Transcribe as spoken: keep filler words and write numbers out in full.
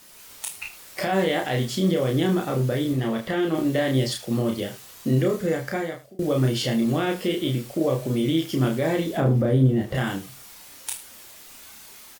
Kaya alichinja wanyama arobaini na watano ndani ya siku moja. Ndoto ya Kaya kubwa maishani mwake ilikuwa kumiliki magari arobaini na tano.